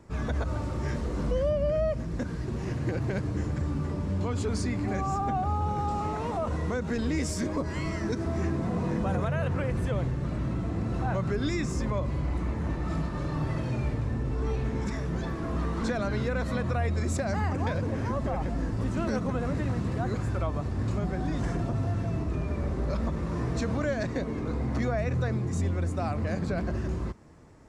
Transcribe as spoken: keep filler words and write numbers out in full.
Motion sickness. Ma è bellissimo. Guarda, guarda le proiezioni. Guarda. Ma bellissimo. Cioè la migliore flat ride di sempre. Eh, guarda che roba. Ti giuro che ho completamente dimenticato questa roba. Ma è bellissimo. C'è pure più airtime di Silver Star, eh? Cioè